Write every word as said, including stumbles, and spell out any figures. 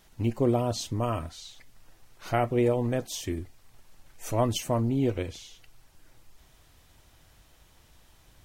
Nicolaas Maas, Gabriel Metsu, Frans van Mieris,